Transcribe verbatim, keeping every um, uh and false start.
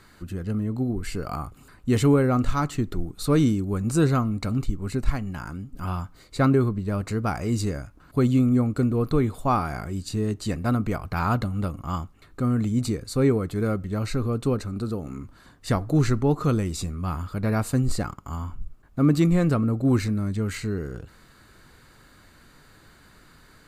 主角这么一个故事啊，也是为了让他去读，所以文字上整体不是太难啊，相对会比较直白一些，会运用更多对话呀、一些简单的表达等等啊，更容易理解，所以我觉得比较适合做成这种小故事播客类型吧，和大家分享啊。那么今天咱们的故事呢，就是